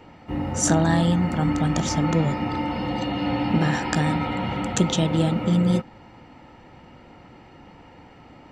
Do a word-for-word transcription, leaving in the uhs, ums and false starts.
selain perempuan tersebut. Bahkan kejadian ini